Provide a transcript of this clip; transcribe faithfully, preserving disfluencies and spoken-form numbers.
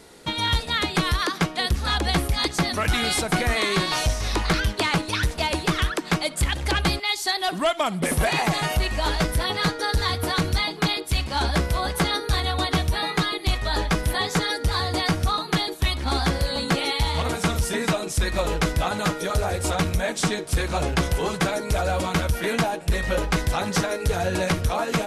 Producer Case. Yeah, yeah, yeah, yeah. A top combination of Roman baby. Turn up the lights up, make me tickle. Put your money when I feel my nipple. Such a girl that call me frickle, yeah. Wanna make some season sickle. Turn up your lights and make shit tickle. Full time girl, I wanna feel that nipple. Sunshine girl, then call ya.